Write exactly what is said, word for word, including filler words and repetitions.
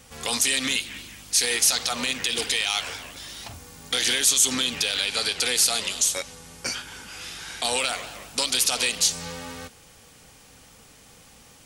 Confía en mí. Sé exactamente lo que hago. Regreso su mente a la edad de tres años. Ahora, ¿dónde está Dench?